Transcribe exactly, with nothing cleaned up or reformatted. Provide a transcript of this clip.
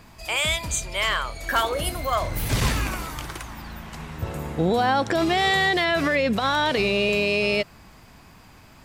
And now, Colleen Wolfe. Welcome in, everybody.